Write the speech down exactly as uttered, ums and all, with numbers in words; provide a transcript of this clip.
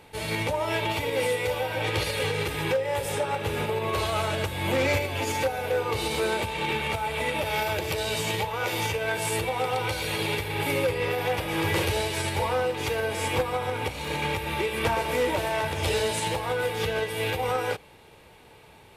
Just one, just one.